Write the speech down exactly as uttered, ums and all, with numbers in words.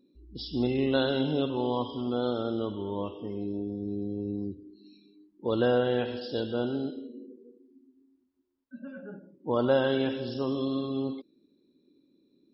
بسم الله الرحمن الرحيم ولا يحسبن ولا يحزن